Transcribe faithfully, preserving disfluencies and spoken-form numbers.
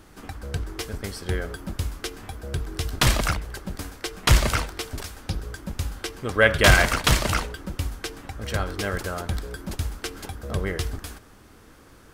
Good things to do. The red guy. My job is never done. Oh, weird.